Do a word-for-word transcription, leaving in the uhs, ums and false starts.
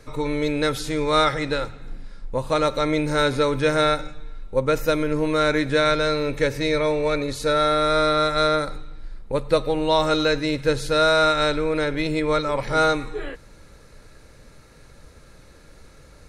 من نفس واحدة وخلق منها زوجها وبث منهما رجالا كثيرا ونساء واتقوا الله الذي تساءلون به والأرحام